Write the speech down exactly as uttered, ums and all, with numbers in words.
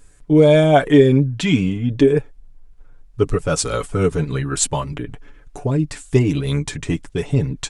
"Where indeed?" the professor fervently responded, quite failing to take the hint